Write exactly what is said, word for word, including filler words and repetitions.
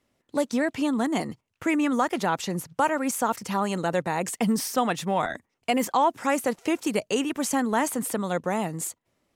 Like European linen, premium luggage options, buttery soft Italian leather bags, and so much more. And is all priced at fifty to eighty percent less than similar brands.